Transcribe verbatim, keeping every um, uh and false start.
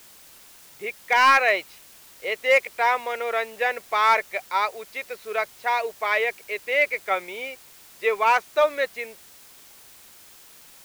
धिक्कार अछि, एतेकटा मनोरंजन पार्क आ उचित सुरक्षा उपायक एतेक कमी जे वास्तवमे चिंता